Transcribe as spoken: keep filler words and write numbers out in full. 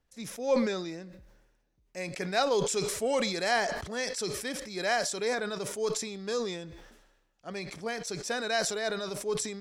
sixty-four million dollars, and Canelo took forty of that. Plant took fifty of that, so they had another fourteen million dollars. I mean, Plant took ten of that, so they had another fourteen